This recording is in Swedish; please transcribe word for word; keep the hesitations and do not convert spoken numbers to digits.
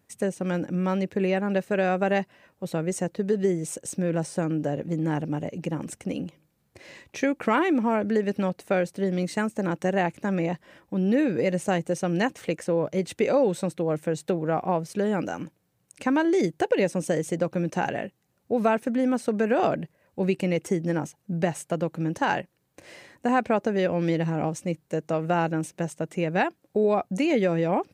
som en manipulerande förövare och så har vi sett hur bevis smulas sönder vid närmare granskning. True crime har blivit något för streamingtjänsterna att räkna med och nu är det sajter som Netflix och H B O som står för stora avslöjanden. Kan man lita på det som sägs i dokumentärer? Och varför blir man så berörd? Och vilken är tidernas bästa dokumentär? Det här pratar vi om i det här avsnittet av Världens bästa T V. Och det gör jag